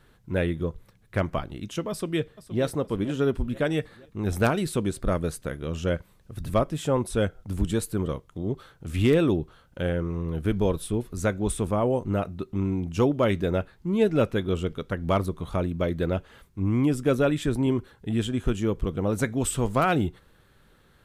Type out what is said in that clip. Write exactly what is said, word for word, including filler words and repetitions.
na jego kampanię. I trzeba sobie jasno powiedzieć, że Republikanie zdali sobie sprawę z tego, że w dwa tysiące dwudziestym roku wielu em, wyborców zagłosowało na m, Joe Bidena nie dlatego, że tak bardzo kochali Bidena, nie zgadzali się z nim, jeżeli chodzi o program, ale zagłosowali